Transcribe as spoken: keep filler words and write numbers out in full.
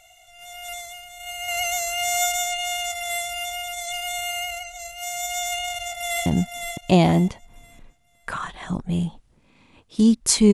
And, God help me, he too